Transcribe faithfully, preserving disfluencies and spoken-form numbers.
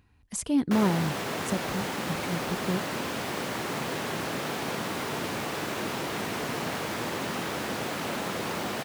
"A scant mile," said Puck after a quick look.